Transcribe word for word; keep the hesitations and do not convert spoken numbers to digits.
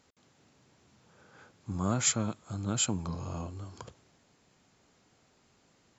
маша о нашем главном